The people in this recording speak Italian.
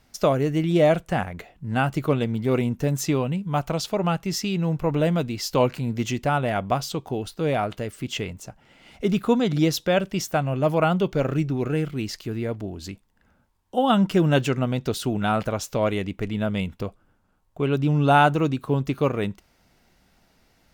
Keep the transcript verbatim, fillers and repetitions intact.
Storia degli AirTag, nati con le migliori intenzioni, ma trasformatisi in un problema di stalking digitale a basso costo e alta efficienza, e di come gli esperti stanno lavorando per ridurre il rischio di abusi. Ho anche un aggiornamento su un'altra storia di pedinamento, quello di un ladro di conti correnti.